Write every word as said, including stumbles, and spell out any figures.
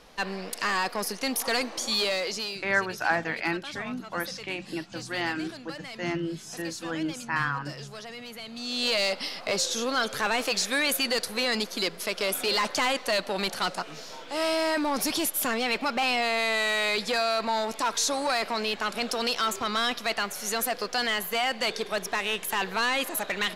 Air was either entering or escaping at the rim with a thin, sizzling sound. Je vois jamais mes amis, je suis toujours dans le travail, fait que je veux essayer de trouver un équilibre. Fait que c'est la quête pour mes trente ans. Euh, mon Dieu, qu'est-ce qui s'en vient avec moi? Ben, il euh, y a mon talk show euh, qu'on est en train de tourner en ce moment, qui va être en diffusion cet automne à Z, qui est produit par Éric Salvaille. Ça s'appelle Marie